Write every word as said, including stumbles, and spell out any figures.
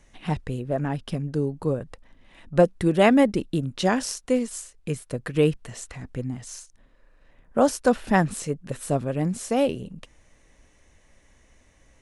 happy when I can do good. But to remedy injustice is the greatest happiness. Rostov fancied the sovereign saying.